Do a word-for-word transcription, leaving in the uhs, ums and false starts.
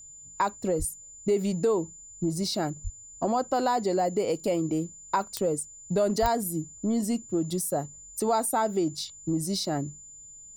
actress; Davido, musician; Omotola Jolade Ekehinde, actress; Don Jazzy, music producer; Tiwa Savage, musician.